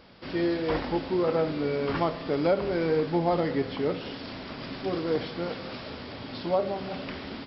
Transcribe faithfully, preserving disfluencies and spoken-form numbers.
Koku veren maddeler buhara geçiyor. Burada işte su var mı?